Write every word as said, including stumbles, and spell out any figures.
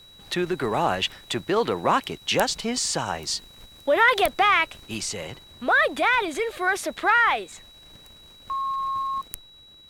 to the garage to build a rocket just his size. "When I get back," he said, "my dad is in for a surprise."